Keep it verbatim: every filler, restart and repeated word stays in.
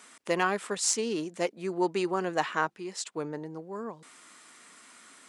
then I foresee that you will be one of the happiest women in the world.